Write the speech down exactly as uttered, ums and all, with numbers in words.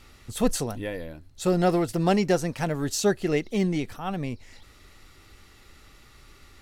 Switzerland. Yeah, yeah, yeah. So in other words, the money doesn't kind of recirculate in the economy.